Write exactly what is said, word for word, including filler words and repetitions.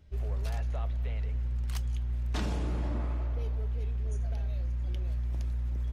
For last stop standing.